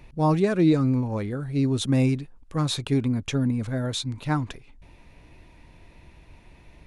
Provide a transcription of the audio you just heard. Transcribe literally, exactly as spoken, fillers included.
While yet a young lawyer, he was made prosecuting attorney of Harrison County.